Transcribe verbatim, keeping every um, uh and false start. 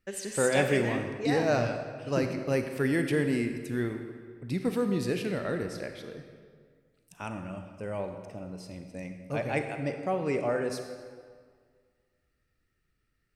That's just for everyone. Yeah. yeah. Like like for your journey through, do you prefer musician or artist actually? I don't know. They're all kind of the same thing. Okay. I, I, I probably artist